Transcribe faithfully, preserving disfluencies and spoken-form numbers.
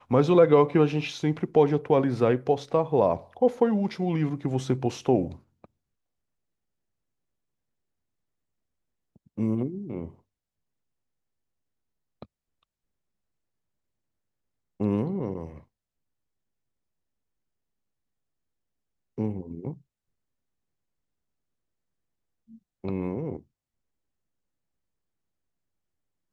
Mas o legal é que a gente sempre pode atualizar e postar lá. Qual foi o último livro que você postou? Hum, hum, hum, hum.